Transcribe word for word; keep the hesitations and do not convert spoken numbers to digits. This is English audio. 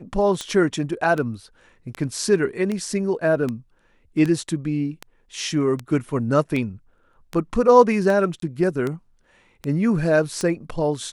Paul's church into atoms and consider any single atom, it is to be sure good for nothing. But put all these atoms together, and you have Saint Paul's